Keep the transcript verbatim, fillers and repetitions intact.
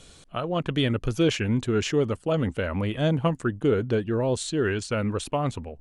I want to be in a position to assure the Fleming family and Humphrey Good that you're all serious and responsible.